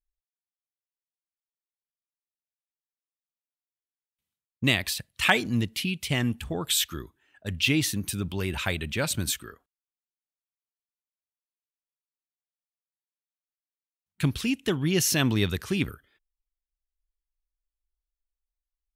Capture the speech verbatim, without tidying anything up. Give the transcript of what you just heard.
Next, tighten the T ten Torx screw adjacent to the blade height adjustment screw. Complete the reassembly of the cleaver.